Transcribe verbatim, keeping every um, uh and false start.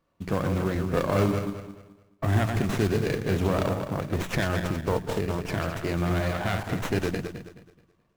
he got in the ring, but I, I have considered it as well, like this charity boxing or charity M M A, I have considered it.